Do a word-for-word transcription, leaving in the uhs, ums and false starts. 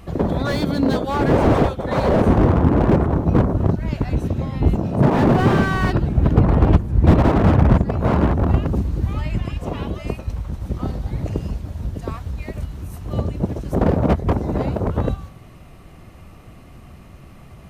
Or even the water's so green. Right, I suppose. Have fun! Lightly tapping on the dock here to slowly push us backwards, right?